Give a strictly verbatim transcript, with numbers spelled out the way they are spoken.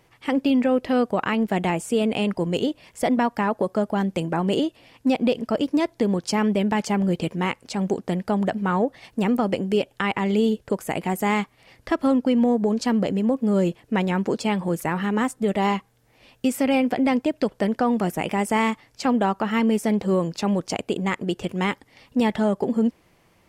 Hãng tin Reuters của Anh và đài C N N của Mỹ dẫn báo cáo của cơ quan tình báo Mỹ, nhận định có ít nhất từ một trăm đến ba trăm người thiệt mạng trong vụ tấn công đẫm máu nhắm vào bệnh viện Al-Ali thuộc dải Gaza, thấp hơn quy mô bốn trăm bảy mươi mốt người mà nhóm vũ trang Hồi giáo Hamas đưa ra. Israel vẫn đang tiếp tục tấn công vào dải Gaza, trong đó có hai mươi dân thường trong một trại tị nạn bị thiệt mạng. Nhà thờ cũng hứng